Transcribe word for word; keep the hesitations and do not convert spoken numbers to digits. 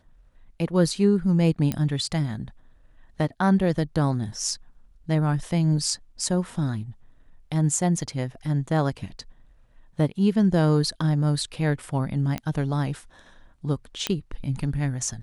It was you who made me understand that under the dullness there are things so fine and sensitive and delicate that even those I most cared for in my other life look cheap in comparison.